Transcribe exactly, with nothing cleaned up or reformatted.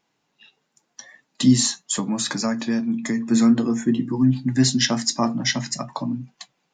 Dies, so muss gesagt werden, gilt besondere für die berühmten Wissenschaftspartnerschaftsabkommen.